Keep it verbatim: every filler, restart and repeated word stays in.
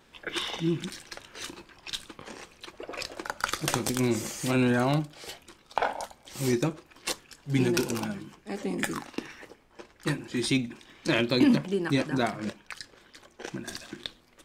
Ito, tignan mo. Ano yan? Dito? Binago na. Ito yung binago. Yan, sisig. Ayan, ito. Dinakdak. Manala.